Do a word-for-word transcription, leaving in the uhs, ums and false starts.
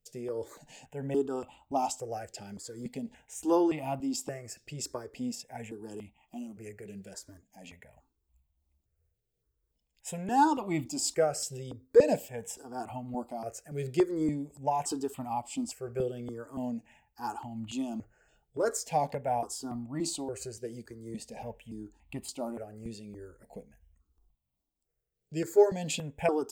steel. They're made to last a lifetime. So you can slowly add these things piece by piece as you're ready, and it'll be a good investment as you go. So now that we've discussed the benefits of at-home workouts and we've given you lots of different options for building your own at-home gym, let's talk about some resources that you can use to help you get started on using your equipment. The aforementioned Peloton